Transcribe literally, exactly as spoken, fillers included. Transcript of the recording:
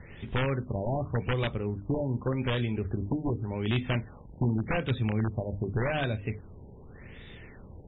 por trabajo, por la producción, contra el industricidio, se movilizan sindicatos, se moviliza la C T A, la C